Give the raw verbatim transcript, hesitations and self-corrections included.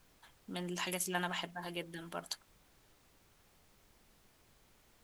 من الحاجات اللي انا بحبها جدا برضو.